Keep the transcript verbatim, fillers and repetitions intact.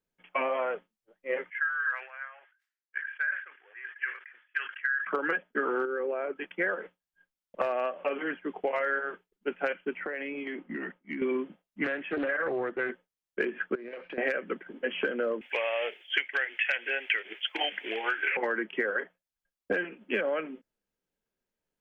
Uh, Hampshire allows extensively, if you have a concealed carry permit, you're allowed to carry. Uh, others require the types of training you, you, you mentioned there, or they basically have to have the permission of uh, superintendent or the school board in order to carry. And, you know, and